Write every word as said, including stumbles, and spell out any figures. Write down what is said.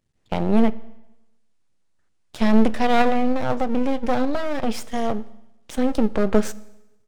Yani yine kendi kararlarını alabilirdi ama işte sanki babası